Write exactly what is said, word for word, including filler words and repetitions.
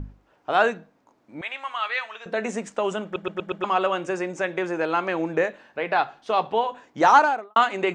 அதாவது மினிமமாவே உங்களுக்கு thirty six thousand allowances incentives இது எல்லாமே உண்டு ரைட்டா. ஸோ அப்போ யாரெல்லாம் இந்த